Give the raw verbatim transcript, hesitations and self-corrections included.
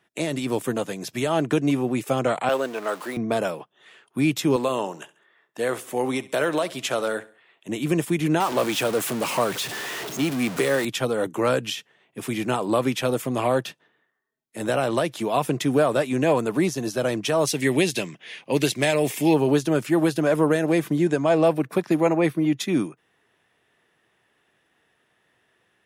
and evil for nothings. Beyond good and evil we found our island and our green meadow. We two alone. Therefore we had better like each other, and even if we do not love each other from the heart, need we bear each other a grudge if we do not love each other from the heart? And that I like you often too well, that you know, and the reason is that I am jealous of your wisdom. Oh, this mad old fool of a wisdom, if your wisdom ever ran away from you, then my love would quickly run away from you too.